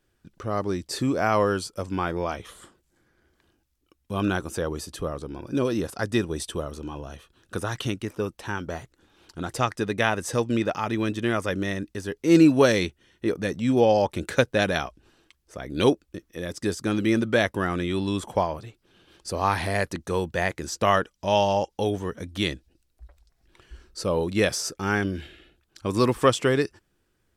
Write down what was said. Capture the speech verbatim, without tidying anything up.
probably two hours of my life. Well, I'm not going to say I wasted two hours of my life. No, yes, I did waste two hours of my life because I can't get the time back. And I talked to the guy that's helping me, the audio engineer. I was like, man, is there any way you know, that you all can cut that out? It's like, nope, that's just going to be in the background and you'll lose quality. So I had to go back and start all over again. So, yes, I'm I was a little frustrated.